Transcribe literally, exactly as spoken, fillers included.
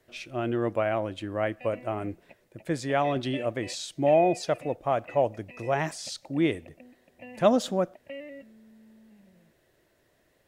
on neurobiology, right? But on the physiology of a small cephalopod called the glass squid. Tell us what